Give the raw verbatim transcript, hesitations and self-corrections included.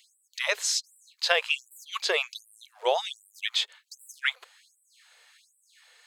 deaths taking fourteen right, which